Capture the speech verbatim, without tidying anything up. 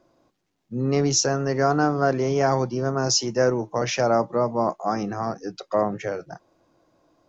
نویسندگان اولیه یهودی و مسیحی در اروپا شراب را با آیینها ادغام کردند.